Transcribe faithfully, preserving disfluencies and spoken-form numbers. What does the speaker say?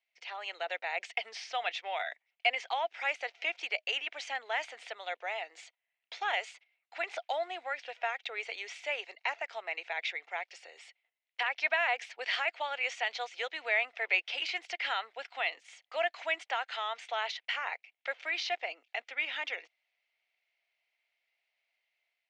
Italian leather bags, and so much more. And is all priced at fifty to eighty percent less than similar brands. Plus, Quince only works with factories that use safe and ethical manufacturing practices. Pack your bags with high-quality essentials you'll be wearing for vacations to come with Quince. Go to quince.com slash pack for free shipping and three hundred